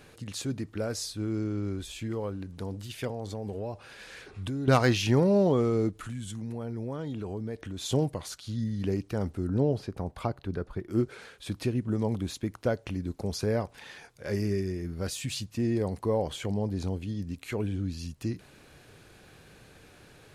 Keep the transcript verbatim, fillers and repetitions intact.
Il se déplace euh, sur, dans différents endroits de la région, euh, plus ou moins loin. Ils remettent le son parce qu'il a été un peu long, cet entracte d'après eux. Ce terrible manque de spectacles et de concerts et va susciter encore sûrement des envies et des curiosités.